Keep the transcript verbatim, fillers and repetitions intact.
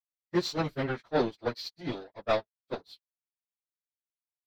His slim fingers closed like steel about Phyllis.